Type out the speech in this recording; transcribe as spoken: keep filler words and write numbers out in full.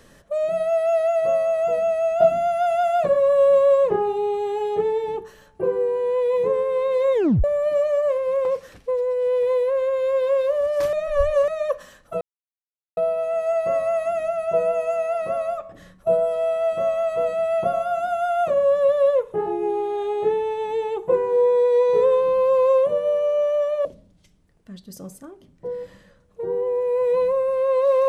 Page deux cent cinq.